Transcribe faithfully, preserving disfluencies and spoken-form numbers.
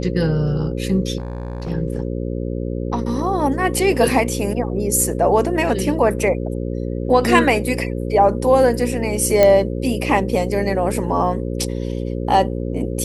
这个身体这样子。哦，那这个还挺有意思的，我都没有听过这个。我看美剧看比较多的就是那些必看片，就是那种什么，呃。